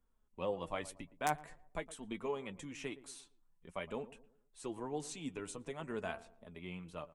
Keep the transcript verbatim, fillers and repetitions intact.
Well, if I speak back, Pikes will be going in two shakes. If I don't, Silver will see there's something under that, and the game's up.